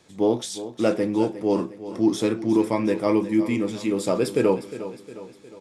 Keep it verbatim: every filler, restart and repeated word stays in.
Xbox la tengo por pu- ser puro fan de Call of Duty, no sé si lo sabes, pero